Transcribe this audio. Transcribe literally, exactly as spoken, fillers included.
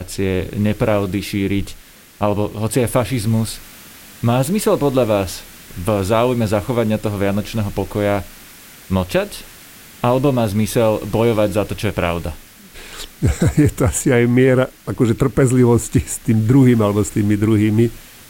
nepravdy šíriť, alebo hoci aj fašizmus. Má zmysel podľa vás v záujme zachovania toho vianočného pokoja mlčať? Alebo má zmysel bojovať za to, čo je pravda? Je to asi aj miera akože trpezlivosti s tým druhým alebo s tými druhými.